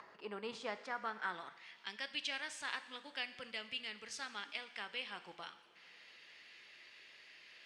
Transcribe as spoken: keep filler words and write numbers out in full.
Indonesia Cabang Alor angkat bicara saat melakukan pendampingan bersama L K B H Kupang.